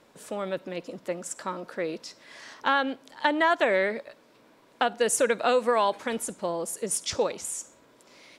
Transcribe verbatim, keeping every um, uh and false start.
form of making things concrete. Um, another of the sort of overall principles is choice.